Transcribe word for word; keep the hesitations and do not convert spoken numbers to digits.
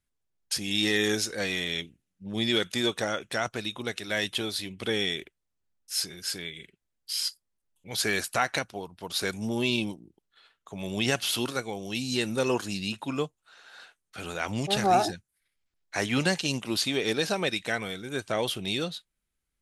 Sí, es eh, muy divertido. Cada, cada película que él ha hecho siempre se, se, s- como se destaca por, por ser muy, como muy absurda, como muy yendo a lo ridículo, pero da mucha Ajá. risa. Hay una que inclusive, él es americano, él es de Estados Unidos,